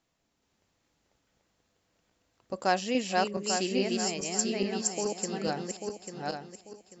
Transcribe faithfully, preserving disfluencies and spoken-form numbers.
покажи фильм вселенная стивена хокинга